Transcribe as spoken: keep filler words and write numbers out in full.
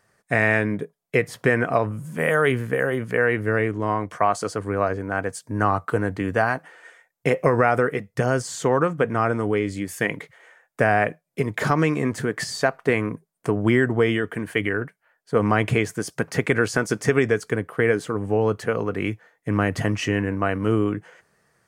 And it's been a very, very, very, very long process of realizing that it's not going to do that. It, or rather, it does sort of, but not in the ways you think. That in coming into accepting the weird way you're configured, so in my case, this particular sensitivity that's going to create a sort of volatility in my attention and my mood,